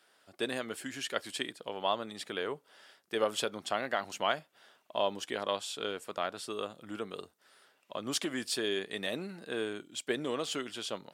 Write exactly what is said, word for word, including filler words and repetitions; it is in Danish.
denne her med fysisk aktivitet, og hvor meget man egentlig skal lave, det har i hvert fald sat nogle tanker i gang hos mig, og måske har det også øh, for dig, der sidder og lytter med. Og nu skal vi til en anden øh, spændende undersøgelse, som